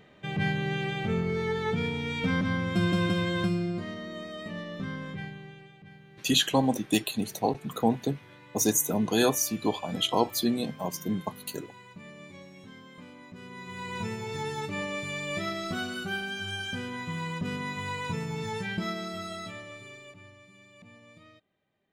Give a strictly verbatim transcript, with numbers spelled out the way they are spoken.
Die Tischklammer die Decke nicht halten konnte, ersetzte Andreas sie durch eine Schraubzwinge aus dem Backkeller.